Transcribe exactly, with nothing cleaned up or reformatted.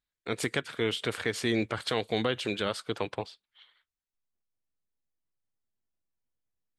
Un de ces quatre, que je te ferai essayer une partie en combat et tu me diras ce que t'en penses.